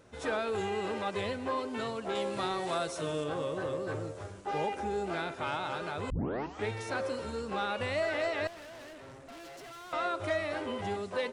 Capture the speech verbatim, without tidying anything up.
馬でも乗り回す僕が花うテキサス生まれ拳銃で